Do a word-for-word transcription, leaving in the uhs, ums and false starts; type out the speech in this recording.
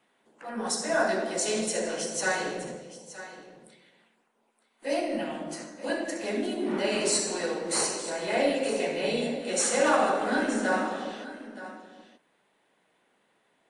kolmas peatükk ja seitseteist salm. Vennad, võtke mind eeskujuks ja jälgige neid, kes elavad nõnda,